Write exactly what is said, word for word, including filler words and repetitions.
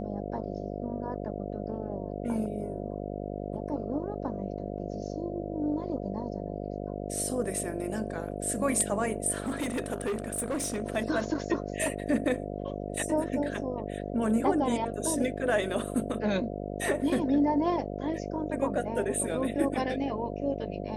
やっぱり地震があったことで、えあのー、やっぱりヨーロッパの人って地震に慣れてないじゃないですか。そうですよね。なんかすごい騒い、騒いでたというか、すごい心配されてそうそうそうそうそうそうもう日本にいると死ぬくらいのうんね、みんなね、大使館とかもね、すごかったですよね。東京からね、京都にね、